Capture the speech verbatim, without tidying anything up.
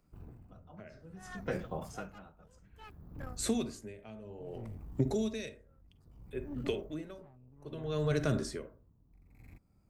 あ、あんまり自分で作ったりとかはされてなかったんですか？そうですね。あの、向こうで、えっと、上の子供が生まれたんですよ。